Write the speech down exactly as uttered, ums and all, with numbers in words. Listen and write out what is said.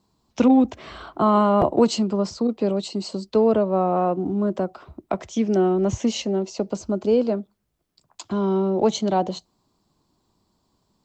труд. А, очень было супер, очень всё здорово. Мы так активно, насыщенно всё посмотрели. А, очень рада, ш